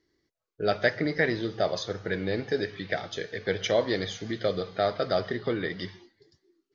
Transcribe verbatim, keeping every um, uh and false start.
La tecnica risultava sorprendente ed efficace e perciò viene subito adottata da altri colleghi.